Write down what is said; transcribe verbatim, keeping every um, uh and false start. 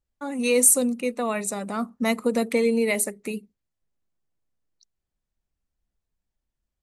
हाँ, ये सुन के तो और ज्यादा मैं खुद अकेली नहीं रह सकती।